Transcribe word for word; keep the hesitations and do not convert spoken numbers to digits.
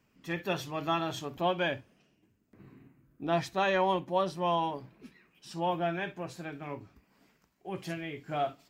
Čita smo danas o tome na šta je on pozvao svoga neposrednog učenika